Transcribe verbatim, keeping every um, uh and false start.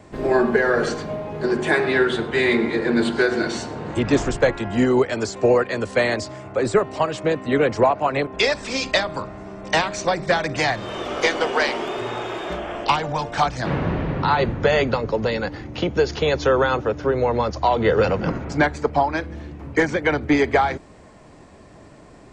More embarrassed in the ten years of being in this business. He disrespected you and the sport and the fans. But is there a punishment that you're going to drop on him? If he ever acts like that again in the ring, I will cut him. I begged Uncle Dana, keep this cancer around for three more months. I'll get rid of him. His next opponent isn't going to be a guy